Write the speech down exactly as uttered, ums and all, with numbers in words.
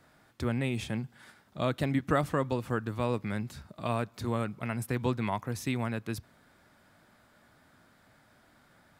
to a nation uh, can be preferable for development uh, to a, an unstable democracy, one that is